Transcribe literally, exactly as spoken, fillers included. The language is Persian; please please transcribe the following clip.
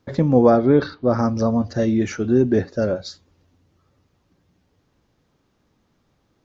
مورخ و همزمان تهیه شده بهتر است.